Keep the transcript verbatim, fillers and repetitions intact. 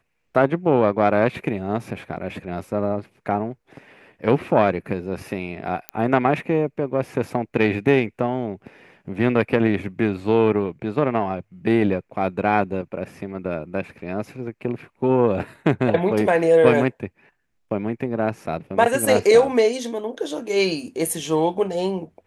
Tá de boa. Agora as crianças, cara, as crianças elas ficaram eufóricas, assim. A- Ainda mais que pegou a sessão três D, então vindo aqueles besouro, besouro não, abelha quadrada pra cima da- das crianças, aquilo ficou, É muito foi, maneiro, foi né? muito, foi muito engraçado, foi Mas muito assim, eu engraçado. mesma nunca joguei esse jogo, nem.